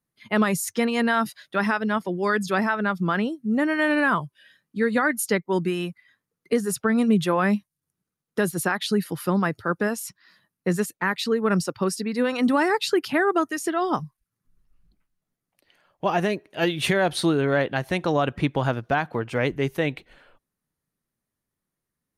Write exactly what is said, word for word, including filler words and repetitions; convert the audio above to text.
Am I skinny enough? Do I have enough awards? Do I have enough money? No, no, no, no, no. Your yardstick will be, is this bringing me joy? Does this actually fulfill my purpose? Is this actually what I'm supposed to be doing? And do I actually care about this at all? Well, I think uh, you're absolutely right. And I think a lot of people have it backwards, right? They think